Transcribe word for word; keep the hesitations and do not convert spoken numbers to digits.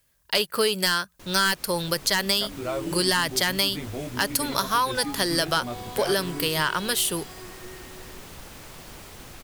ꯑꯩꯈꯣꯏꯅ ꯉꯥ ꯊꯣꯡꯕ ꯆꯥꯅꯩ, ꯒꯨꯂꯥ ꯆꯥꯅꯩ, ꯑꯊꯨꯝ ꯑꯍꯥꯎꯅ ꯊꯜꯂꯕ ꯄꯣꯠꯂꯝ ꯀꯌꯥ ꯑꯃꯁꯨ